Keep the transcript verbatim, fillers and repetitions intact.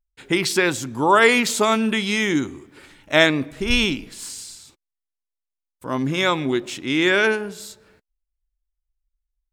He says, grace unto you and peace from him which is,